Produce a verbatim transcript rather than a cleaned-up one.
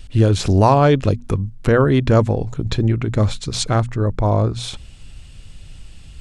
He has lied like the very devil, continued Augustus after a pause.